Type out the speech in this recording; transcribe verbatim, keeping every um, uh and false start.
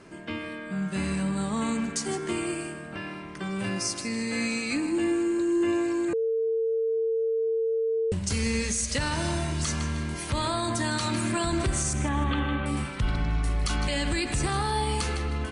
belong to me, close to you. Do stars fall down from the sky every time